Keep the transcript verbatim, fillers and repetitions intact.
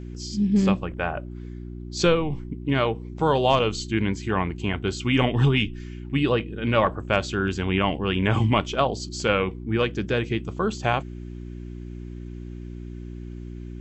mm-hmm. stuff like that. So, you know, for a lot of students here on the campus, we don't really, we like know our professors and we don't really know much else. So we like to dedicate the first half